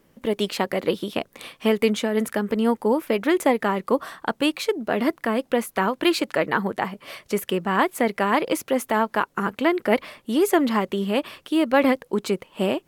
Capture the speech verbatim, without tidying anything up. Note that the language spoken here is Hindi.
प्रतीक्षा कर रही है। हेल्थ इंश्योरेंस कंपनियों को फेडरल सरकार को अपेक्षित बढ़त का एक प्रस्ताव प्रेषित करना होता है, जिसके बाद सरकार इस प्रस्ताव का आकलन कर ये समझाती है कि ये बढ़त उचित है